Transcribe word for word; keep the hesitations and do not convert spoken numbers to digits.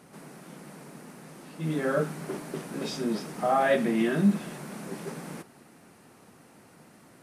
Here, this is I band.